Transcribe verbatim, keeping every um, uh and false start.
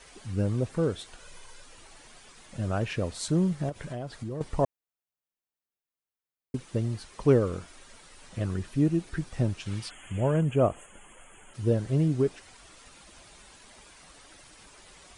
than the first, and I shall soon have to ask your pardon to make things clearer, and refuted pretensions more unjust than any which